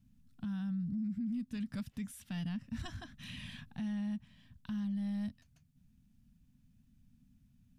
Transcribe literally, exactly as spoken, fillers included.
Um, nie tylko w tych sferach, ale